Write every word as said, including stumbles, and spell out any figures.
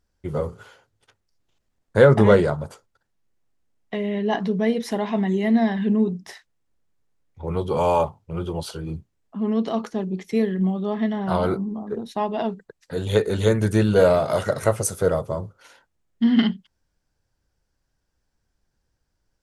يبقى هي ودبي آه. عامة. آه لا، دبي بصراحة مليانة هنود. هنود، اه هنود ومصريين. هنود أكتر بكتير، الموضوع هنا اه م- صعب أوي. اله- الهند دي اللي أخ- اخاف اسافرها، فاهم.